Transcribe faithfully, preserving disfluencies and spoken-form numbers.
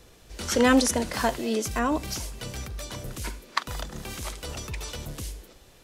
So now I'm just going to cut these out.